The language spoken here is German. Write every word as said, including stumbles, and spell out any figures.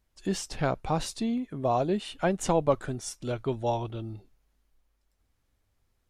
Ist Herr Pasti wahrlich ein Zauberkünstler geworden?